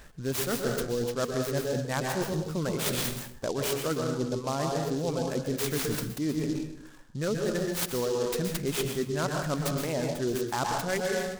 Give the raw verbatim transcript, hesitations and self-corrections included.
The serpent wars represent the natural inclinations that were struggling in the mind of the woman against her good duty. Note that in this story the temptation did not come to man through his appetite